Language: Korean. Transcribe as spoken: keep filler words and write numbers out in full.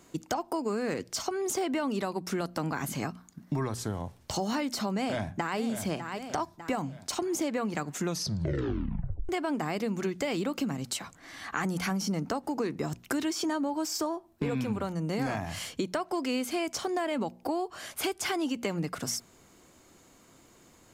이 떡국을 첨세병이라고 불렀던 거 아세요? 몰랐어요. 더할 첨에 네. 나이새, 네. 떡병, 첨세병이라고 불렀습니다. 상대방 나이를 물을 때 이렇게 말했죠. 아니 당신은 떡국을 몇 그릇이나 먹었어? 이렇게 음, 물었는데요. 네. 이 떡국이 새해 첫날에 먹고 새 찬이기 때문에 그렇습니다.